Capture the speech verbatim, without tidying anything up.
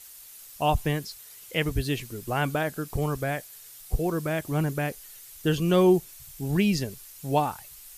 Offense, every position group. Linebacker, cornerback, quarterback, running back. There's no reason why